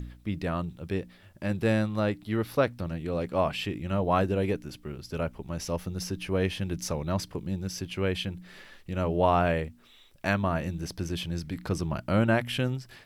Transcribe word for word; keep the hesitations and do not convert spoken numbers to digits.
be down a bit. And then, like, you reflect on it. You're like, oh, shit, you know, why did I get this bruise? Did I put myself in this situation? Did someone else put me in this situation? You know, why am I in this position? Is it because of my own actions?